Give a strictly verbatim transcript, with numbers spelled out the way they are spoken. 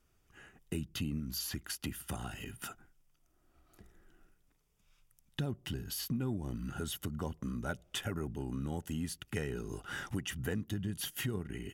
eighteen sixty-five. Doubtless no one has forgotten that terrible northeast gale which vented its fury